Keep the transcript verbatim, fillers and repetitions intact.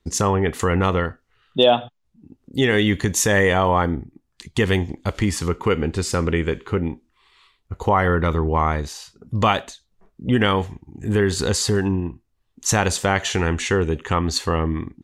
and selling it for another. Yeah. You know, you could say, oh, I'm giving a piece of equipment to somebody that couldn't acquire it otherwise. But, you know, there's a certain satisfaction, I'm sure, that comes from